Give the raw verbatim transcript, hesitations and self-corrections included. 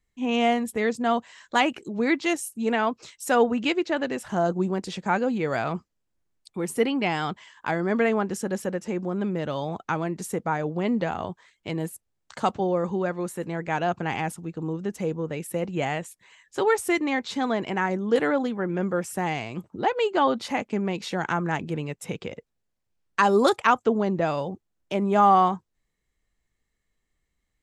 hands. There's no, like, we're just, you know, so we give each other this hug. We went to Chicago Euro. We're sitting down. I remember they wanted to sit us at a table in the middle. I wanted to sit by a window, and this couple or whoever was sitting there got up, and I asked if we could move the table. They said yes. So we're sitting there chilling, and I literally remember saying, let me go check and make sure I'm not getting a ticket. I look out the window, and y'all,